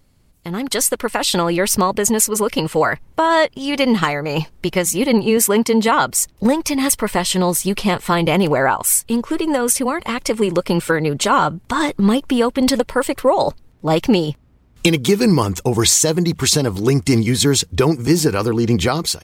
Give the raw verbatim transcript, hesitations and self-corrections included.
And I'm just the professional your small business was looking for. But you didn't hire me because you didn't use LinkedIn Jobs. LinkedIn has professionals you can't find anywhere else, including those who aren't actively looking for a new job, but might be open to the perfect role, like me. In a given month, over seventy percent of LinkedIn users don't visit other leading job sites.